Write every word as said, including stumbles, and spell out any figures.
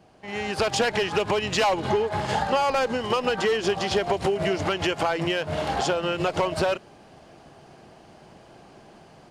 I zaczekać do poniedziałku, no ale mam nadzieję, że dzisiaj po południu już będzie fajnie, że na koncert